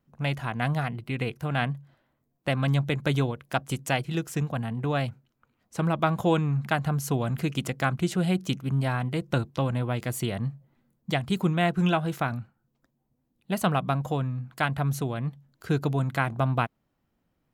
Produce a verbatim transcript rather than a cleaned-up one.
ในฐานะงานอดิเรกเท่านั้นแต่มันยังเป็นประโยชน์กับจิตใจที่ลึกซึ้งกว่านั้นด้วยสำหรับบางคนการทำสวนคือกิจกรรมที่ช่วยให้จิตวิญญาณได้เติบโตในวัยเกษียณอย่างที่คุณแม่เพิ่งเล่าให้ฟังและสำหรับบางคนการทำสวนคือกระบวนการบำบัด